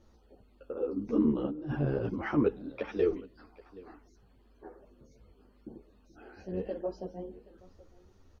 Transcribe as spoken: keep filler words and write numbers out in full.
أظن أنها محمد الكحلاوي. سنة أربعة وسبعين.